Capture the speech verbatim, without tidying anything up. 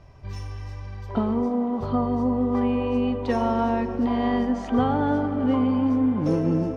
Oh, holy darkness loving